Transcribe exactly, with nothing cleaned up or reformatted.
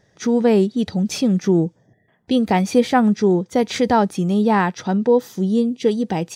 诸位一同庆祝，并感谢上主在赤道几内亚传播福音这一百